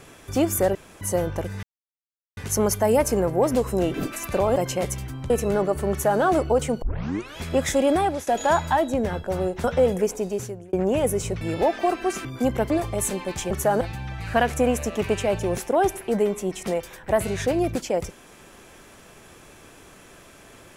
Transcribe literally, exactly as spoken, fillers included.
сервис-центр. Самостоятельно воздух в ней строить, качать. Эти многофункционалы очень... Их ширина и высота одинаковые, но Л двести десять длиннее за счет его корпус не пропилен эс эм пэ че. Характеристики печати устройств идентичны. Разрешение печати